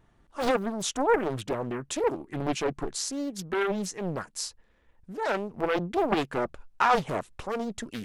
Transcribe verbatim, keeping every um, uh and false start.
I have little storerooms down there, too, in which I put seeds, berries, and nuts. Then, when I do wake up, I have plenty to eat.